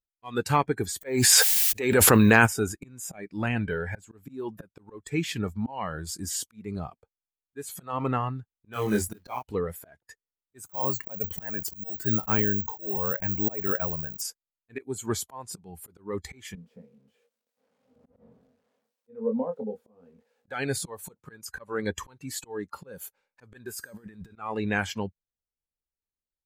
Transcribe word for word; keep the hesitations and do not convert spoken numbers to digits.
On the topic of space, data from NASA's InSight lander has revealed that the rotation of Mars is speeding up. This phenomenon, known as the Doppler effect, is caused by the planet's molten iron core and lighter elements, and it was responsible for the rotation change. In a remarkable find, dinosaur footprints covering a twenty-story cliff have been discovered in Denali National